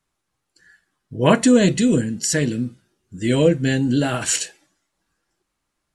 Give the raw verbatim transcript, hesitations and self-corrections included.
What do I do in Salem? The old man laughed.